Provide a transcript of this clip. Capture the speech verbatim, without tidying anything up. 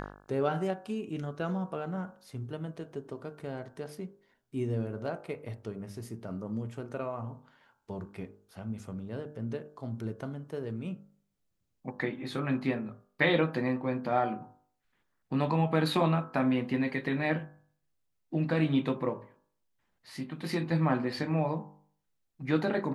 Te vas de aquí y no te vamos a pagar nada. Simplemente te toca quedarte así. Y de verdad que estoy necesitando mucho el trabajo porque, o sea, mi familia depende completamente de mí. Ok, eso lo entiendo. Pero ten en cuenta algo. Uno como persona también tiene que tener un cariñito propio. Si tú te sientes mal de ese modo, yo te recomiendo